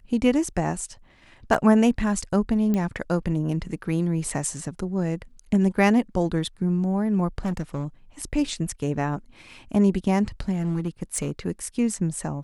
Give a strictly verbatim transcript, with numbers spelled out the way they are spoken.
He did his best, but when they passed opening after opening into the green recesses of the wood, and the granite boulders grew more and more plentiful, his patience gave out, and he began to plan what he could say to excuse himself.